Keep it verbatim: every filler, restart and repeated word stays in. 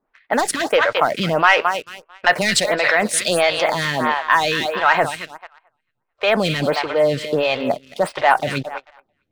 And that's my favorite part. You know, my my, my parents are immigrants, and um, I, you know, I have family members who live in just about every